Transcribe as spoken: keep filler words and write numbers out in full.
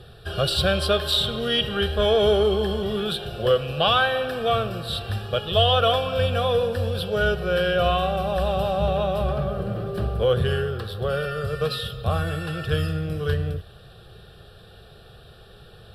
A sense of sweet repose were mine once, but Lord only knows where they are. For here's where the spine-tingling